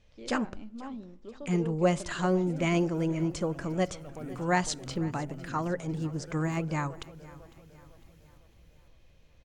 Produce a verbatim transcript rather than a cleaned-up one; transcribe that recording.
Jump! And West hung dangling until Colette grasped him by the collar and he was dragged out.